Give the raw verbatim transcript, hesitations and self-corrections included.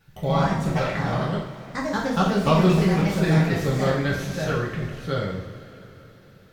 quiet to that moment. Others, others, others would see this as unnecessary concern.